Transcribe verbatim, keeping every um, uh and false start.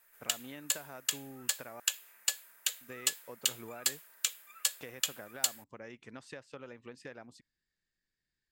herramientas a tu trabajo de otros lugares, que es esto que hablábamos por ahí, que no sea solo la influencia de la música